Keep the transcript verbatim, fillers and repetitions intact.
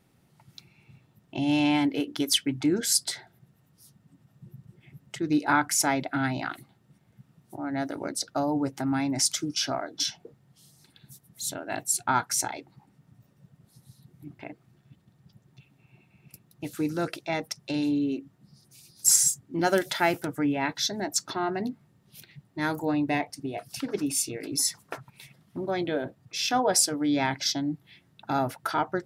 and it gets reduced to the oxide ion, or in other words, O with the minus two charge. So that's oxide. Okay. If we look at a another type of reaction that's common, now going back to the activity series, I'm going to show us a reaction of copper